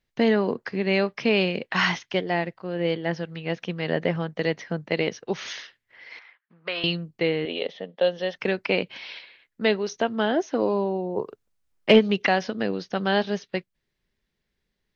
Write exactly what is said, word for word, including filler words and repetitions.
pero creo que, ah, es que el arco de las hormigas quimeras de Hunter x Hunter es, uff, veinte de diez. Entonces creo que me gusta más, o en mi caso me gusta más respecto